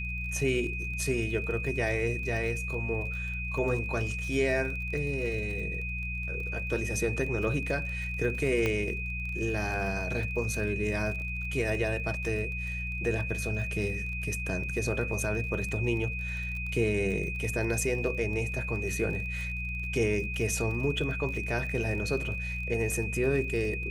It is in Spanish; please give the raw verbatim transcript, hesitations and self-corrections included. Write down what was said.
Sí, sí, yo creo que ya es, ya es como, como en cualquier eh, actualización tecnológica, creo que la responsabilidad queda ya de parte de, de las personas que, que están, que son responsables por estos niños que, que están naciendo en estas condiciones, que, que son mucho más complicadas que las de nosotros, en el sentido de que